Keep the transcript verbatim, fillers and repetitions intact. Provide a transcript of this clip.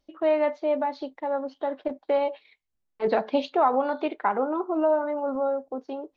ঠিক হয়ে গেছে বা শিক্ষা ব্যবস্থার ক্ষেত্রে যথেষ্ট অবনতির কারণও হলো আমি বলবো কোচিং।